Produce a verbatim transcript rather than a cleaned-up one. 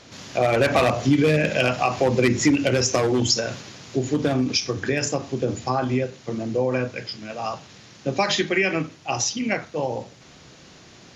reparative apo drejtësinë restauruese, ku futen shpërblesat, futen faljet, përmendoret e kështu me radhë. Në fakt Shqipëria në asnjë nga këto